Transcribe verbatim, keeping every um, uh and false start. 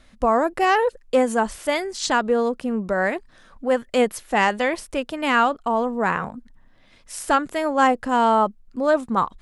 Beauregard is a thin, shabby-looking bird with its feathers sticking out all around, something like a live moth.